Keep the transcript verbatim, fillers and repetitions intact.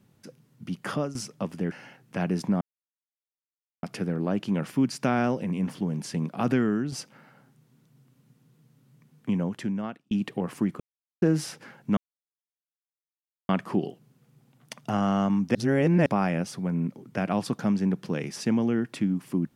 because of their that is not to their liking or food style and influencing others, you know, to not eat or frequent is not, not cool. Um, there's an bias when that also comes into play, similar to food